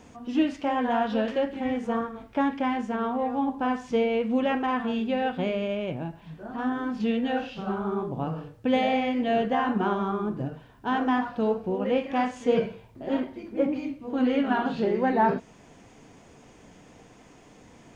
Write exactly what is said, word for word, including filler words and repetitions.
Jusqu'à l'âge de treize ans, quand quinze ans auront passé, vous la marierez dans une chambre pleine d'amandes, un marteau pour les casser, un petit pour les manger, voilà.